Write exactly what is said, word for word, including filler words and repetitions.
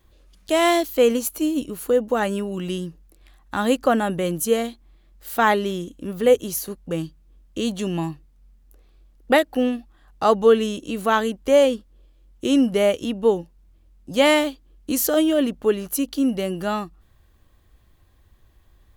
Kɛɛ felisti ifue buanyi wuli anrikɔnɔ bɛndiɛ fali nvlɛ isukpɛ ijumɔ. Kpɛkun ɔbɔli ivoirité indɛ ibo yɛ isɔnyɔli politique indɛ gán.